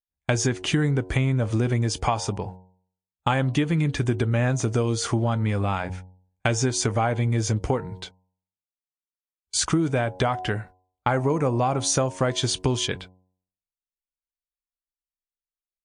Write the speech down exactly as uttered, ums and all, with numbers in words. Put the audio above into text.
as if curing the pain of living is possible. I am giving in to the demands of those who want me alive, as if surviving is important. Screw that, doctor. I wrote a lot of self-righteous bullshit.